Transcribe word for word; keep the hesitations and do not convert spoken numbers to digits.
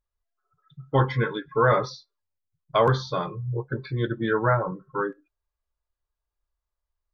Fortunately for us, our sun will continue to be around for a